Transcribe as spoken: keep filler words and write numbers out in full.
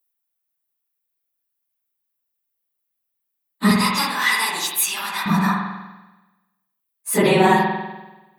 あなたの肌に必要なもの。それは